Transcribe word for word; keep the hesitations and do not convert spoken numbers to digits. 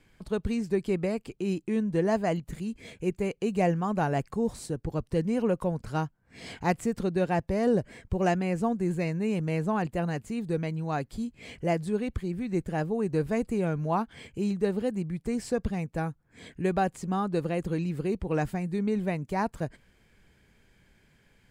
L'entreprise de Québec et une de Lavaltrie étaient également dans la course pour obtenir le contrat. À titre de rappel, pour la Maison des aînés et Maison alternative de Maniwaki, la durée prévue des travaux est de vingt et un mois et ils devraient débuter ce printemps. Le bâtiment devrait être livré pour la fin deux mille vingt-quatre.